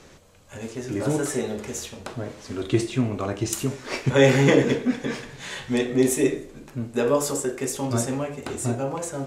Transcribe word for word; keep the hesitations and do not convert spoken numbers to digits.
Avec les autres, les ah, autres. Ça c'est une autre question. Ouais, c'est une autre question dans la question. mais mais c'est d'abord sur cette question de ouais. c'est moi et c'est ouais. pas moi, c'est un